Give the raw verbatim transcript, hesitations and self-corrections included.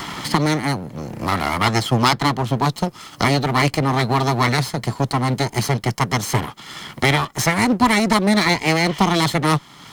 También, eh, bueno, además de Sumatra, por supuesto, hay otro país que no recuerdo cuál es, que justamente es el que está tercero. Pero se ven por ahí también eventos relacionados